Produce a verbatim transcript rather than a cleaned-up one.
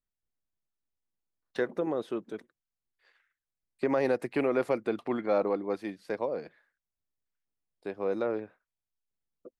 ¿Cierto? Más útil. Que imagínate que uno le falta el pulgar o algo así, se jode, se jode la vida.